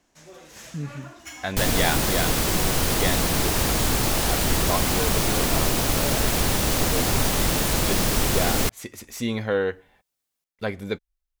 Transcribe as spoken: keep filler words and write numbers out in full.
Mhm. And then yeah, yeah, again, as we talked a little bit more about, uh, just, yeah, see, seeing her, like the, the